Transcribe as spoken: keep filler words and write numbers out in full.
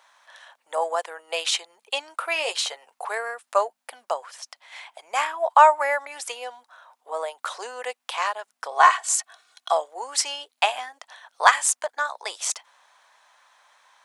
No other nation in creation queerer folk can boast, and now our rare museum will include a cat of glass, a woozy, and, last but not least,